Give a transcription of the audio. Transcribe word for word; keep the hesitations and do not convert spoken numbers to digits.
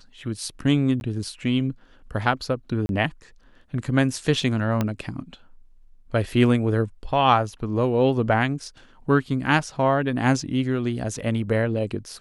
She would spring into the stream, perhaps up to the neck, and commence fishing on her own account. By feeling with her paws below all the banks, working as hard and as eagerly as any bare-legged